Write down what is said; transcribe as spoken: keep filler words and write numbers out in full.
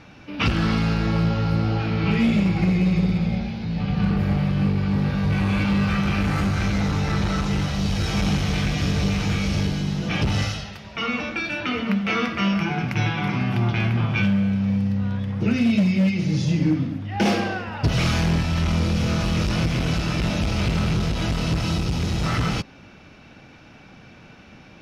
Please you.